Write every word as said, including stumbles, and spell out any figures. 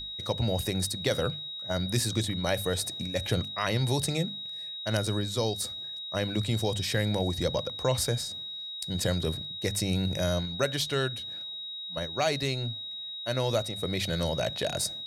a couple more things together. Um, this is going to be my first election I am voting in. And as a result, I'm looking forward to sharing more with you about the process in terms of getting um, registered, my riding, and all that information and all that jazz.